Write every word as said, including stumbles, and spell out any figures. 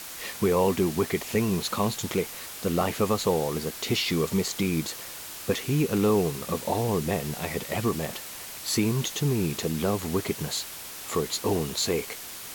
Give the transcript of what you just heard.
We all do wicked things constantly. The life of us all is a tissue of misdeeds. But he alone, of all men I had ever met, seemed to me to love wickedness for its own sake.